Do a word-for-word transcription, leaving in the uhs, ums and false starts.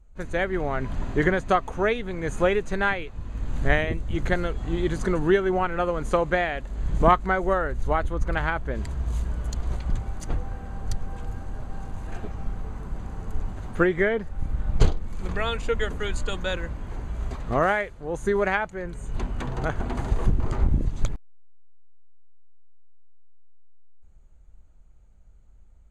To everyone, you're gonna start craving this later tonight, and you can you're just gonna really want another one so bad. Mark my words, watch what's gonna happen. Pretty good? The brown sugar fruit's still better. Alright, we'll see what happens.